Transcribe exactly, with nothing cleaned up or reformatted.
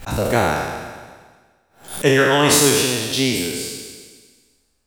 of God. And your only solution is Jesus.